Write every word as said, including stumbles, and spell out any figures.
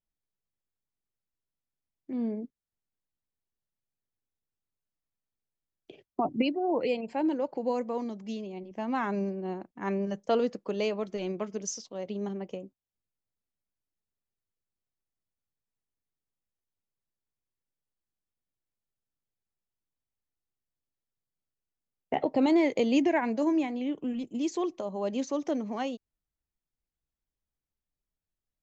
إمم. آه، بيبقوا يعني فاهمة اللي هو كبار بقى وناضجين يعني فاهمة عن عن طلبة الكلية برضه يعني برضه لسه صغيرين مهما كان. لا وكمان ال- الليدر عندهم يعني ليه ليه سلطة، هو ليه سلطة ان هو ي-